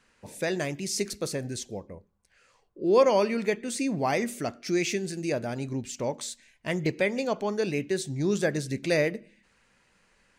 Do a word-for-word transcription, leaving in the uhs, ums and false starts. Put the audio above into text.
fell ninety-six percent this quarter. Overall, you'll get to see wild fluctuations in the Adani Group stocks, and depending upon the latest news that is declared,